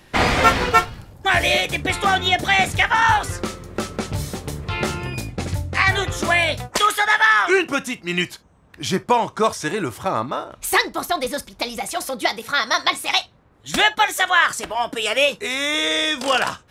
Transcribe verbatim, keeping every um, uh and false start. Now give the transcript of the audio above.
Allez, dépêche-toi, on y est presque, avance! À nous de jouer, tous en avant! Une petite minute! J'ai pas encore serré le frein à main. cinq pour cent des hospitalisations sont dues à des freins à main mal serrés. Je veux pas le savoir, c'est bon, on peut y aller. Et voilà.